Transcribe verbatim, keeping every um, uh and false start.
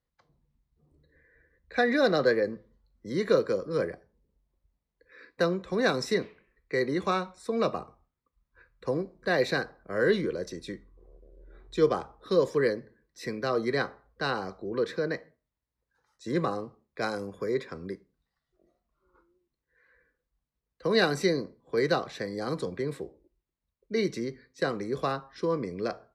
看热闹的人一个个愕然。等童养性给梨花松了绑，同代善耳语了几句，就把贺夫人请到一辆大轱辘车内，急忙赶回城里。童养性回到沈阳总兵府，立即向梨花说明了